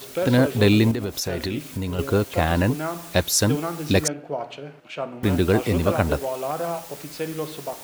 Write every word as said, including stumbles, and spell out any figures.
ഇതിന് ഡെല്ലിൻ്റെ വെബ്സൈറ്റിൽ നിങ്ങൾക്ക് കാനൺ, എപ്സൺ, ലെക്സ് പ്രിന്റുകൾ എന്നിവ കണ്ടെത്താം.